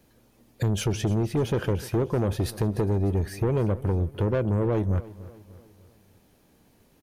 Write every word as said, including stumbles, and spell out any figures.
En sus inicios ejerció como asistente de dirección en la productora Nueva Imagen.